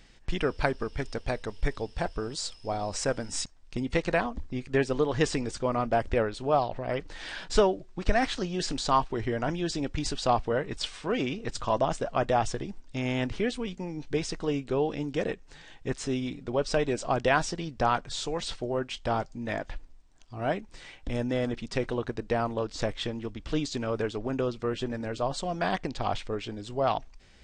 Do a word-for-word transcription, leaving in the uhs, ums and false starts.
Peter Piper picked a peck of pickled peppers while seven... Can you pick it out? You, there's a little hissing that's going on back there as well, right? So we can actually use some software here, and I'm using a piece of software. It's free. It's called Audacity, and here's where you can basically go and get it. It's the the website is audacity dot sourceforge dot net. All right, and then if you take a look at the download section, you'll be pleased to know there's a Windows version and there's also a Macintosh version as well.